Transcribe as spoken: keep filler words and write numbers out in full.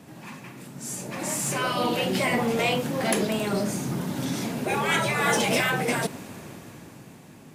So we can make good meals. We want you guys to come because